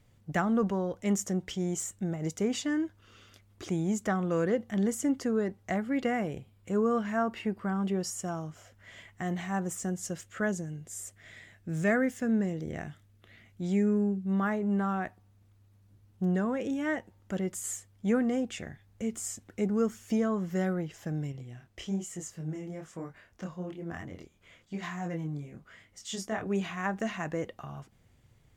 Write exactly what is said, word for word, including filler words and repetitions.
downloadable instant peace meditation, please download it and listen to it every day. It will help you ground yourself and have a sense of presence. Very familiar. You might not know it yet, but it's your nature. It's it will feel very familiar. Peace is familiar for the whole humanity. You have it in you. It's just that we have the habit of